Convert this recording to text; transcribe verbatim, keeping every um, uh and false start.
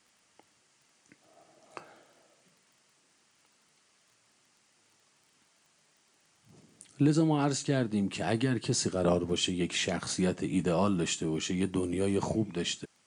لذا ما عرض کردیم که اگر کسی قرار باشه یک شخصیت ایدئال داشته باشه، یه دنیای خوب داشته